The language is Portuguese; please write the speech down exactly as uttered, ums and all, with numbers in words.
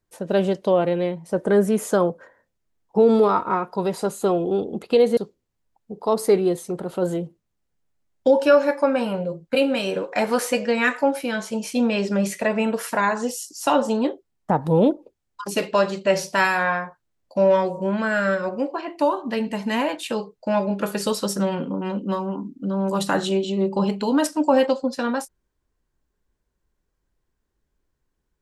essa trajetória, né? Essa transição rumo à, à conversação. Um, um pequeno exercício, qual seria assim para fazer? O que eu recomendo, primeiro, é você ganhar confiança em si mesma escrevendo frases sozinha. Tá bom? Você pode testar com alguma, algum corretor da internet ou com algum professor, se você não, não, não, não gostar de, de corretor, mas com corretor funciona bastante.